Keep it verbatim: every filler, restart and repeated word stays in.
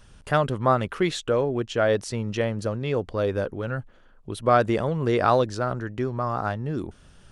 Count of Monte Cristo, which I had seen James O'Neill play that winter, was by the only Alexandre Dumas I knew.